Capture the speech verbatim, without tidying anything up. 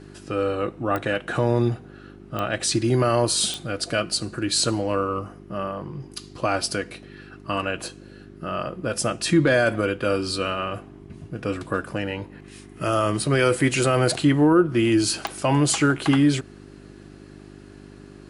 The Roccat Kone uh, X C D mouse, that's got some pretty similar um, plastic on it. Uh, that's not too bad, but it does uh, it does require cleaning. Um, some of the other features on this keyboard, these thumbster keys.